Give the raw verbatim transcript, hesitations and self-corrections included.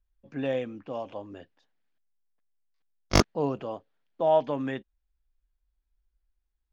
Probleem damit. Oder damit